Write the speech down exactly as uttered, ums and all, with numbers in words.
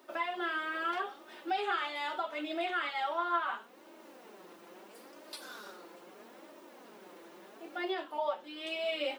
แป้งนะไม่หายแล้วต่อไปนี้ไม่หายแล้วอ่ะพี่แป้งอย่าโกรธดิ